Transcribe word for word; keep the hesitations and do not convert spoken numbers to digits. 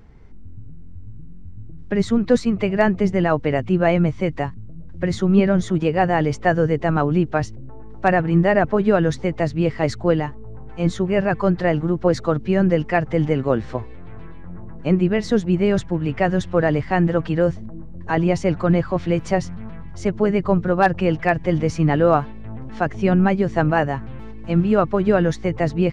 Presuntos integrantes de la operativa M Z, presumieron su llegada al estado de Tamaulipas, para brindar apoyo a los Zetas vieja escuela, en su guerra contra el grupo Escorpión del Cártel del Golfo. En diversos videos publicados por Alejandro Quiroz, alias el Conejo Flechas, se puede comprobar que el Cártel de Sinaloa, facción Mayo Zambada, envió apoyo a los Zetas vieja